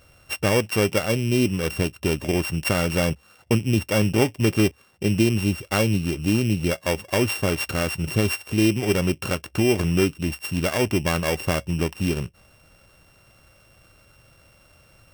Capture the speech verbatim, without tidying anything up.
Stout sollte ein Nebeneffekt der großen Zahl sein und nicht ein Druckmittel, in dem sich einige wenige auf Ausfallstraßen festkleben oder mit Traktoren möglichst viele Autobahnauffahrten blockieren.